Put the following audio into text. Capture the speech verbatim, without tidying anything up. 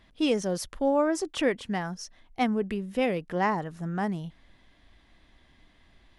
He is as poor as a church mouse, and would be very glad of the money."